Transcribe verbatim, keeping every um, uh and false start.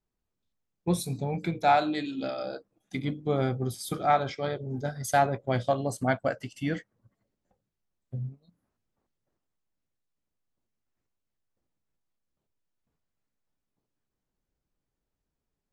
بص انت ممكن تعلي ال- تجيب بروسيسور اعلى شويه من ده، هيساعدك وهيخلص معاك وقت كتير.